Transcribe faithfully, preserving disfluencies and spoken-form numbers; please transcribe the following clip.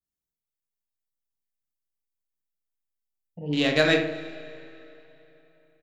هي جامد.